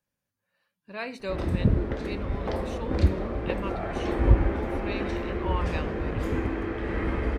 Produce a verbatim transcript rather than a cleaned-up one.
Reisdokumenten binne oan it konsul jûn en moatte besoeken oanfreegje en ôfhelle wurde.